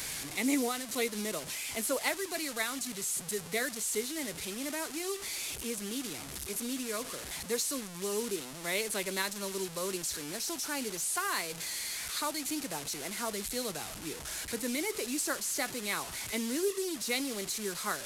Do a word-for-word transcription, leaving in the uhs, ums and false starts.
and they want to play the middle. And so everybody around you, their decision and opinion about you is medium. It's mediocre. They're still loading, right? It's like, imagine a little loading screen. They're still trying to decide how they think about you and how they feel about you. But the minute that you start stepping out and really being genuine to your heart